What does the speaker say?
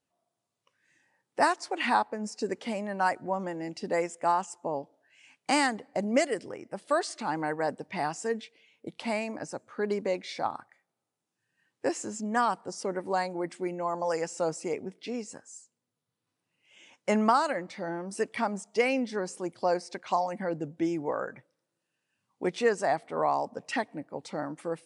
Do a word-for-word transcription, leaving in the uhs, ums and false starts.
That's what happens to the Canaanite woman in today's gospel. And admittedly, the first time I read the passage, it came as a pretty big shock. This is not the sort of language we normally associate with Jesus. In modern terms, it comes dangerously close to calling her the B word, which is, after all, the technical term for a